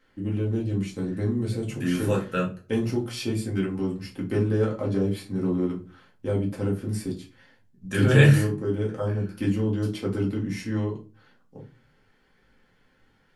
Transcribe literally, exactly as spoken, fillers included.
Birbirlerine girmişlerdi. Benim mesela çok Bir şey, ufaktan. en çok şey sinirimi bozmuştu. Bella'ya acayip sinir oluyordum. Ya bir tarafını seç. Değil Gece mi? oluyor böyle, aynen gece oluyor, çadırda üşüyor.